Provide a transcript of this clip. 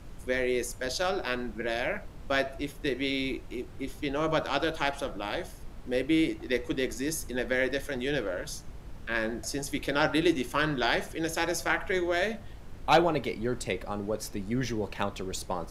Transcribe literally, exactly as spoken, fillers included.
very special and rare. But if they be, if, if we know about other types of life, maybe they could exist in a very different universe. And since we cannot really define life in a satisfactory way, I want to get your take on what's the usual counter response